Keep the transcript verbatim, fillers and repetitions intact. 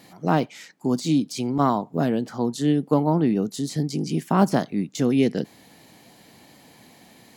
赖国际经贸、外人投资、观光旅游支撑经济发展与就业的